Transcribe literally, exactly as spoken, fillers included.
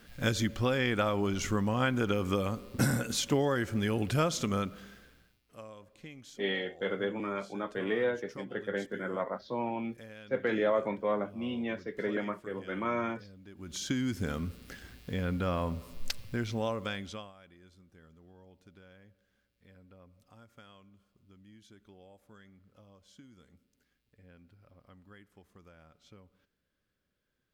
As you played, I was reminded of the story from the Old Testament of King Saul. Eh, perder una, una pelea, que siempre creen tener la razón, se peleaba con todas las niñas, se creía más que los demás. And it would soothe him. And um, there's a lot of anxiety, isn't there, in the world today? And um, I found the musical offering uh, soothing, and uh, I'm grateful for that. So.